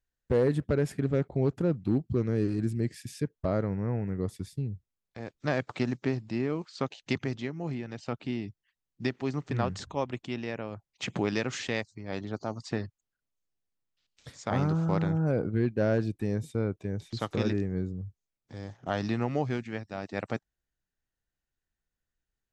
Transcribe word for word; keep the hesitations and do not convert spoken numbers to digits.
pede, parece que ele vai com outra dupla, né? E eles meio que se separam, não é um negócio assim? É, não, é porque ele perdeu, só que quem perdia morria, né? Só que depois no final Hum. descobre que ele era, tipo, ele era o chefe, aí ele já tava se, saindo fora, né? Ah, verdade, tem essa, tem essa Só que ele, história aí mesmo. é, aí ele não morreu de verdade, era pra